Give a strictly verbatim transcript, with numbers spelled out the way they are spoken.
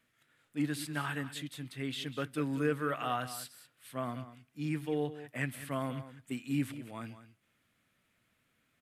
Lead us not into temptation, but deliver us from evil and from the evil one.